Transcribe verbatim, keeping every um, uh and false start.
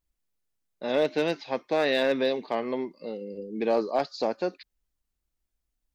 Evet, evet, hatta yani benim karnım e, biraz aç zaten.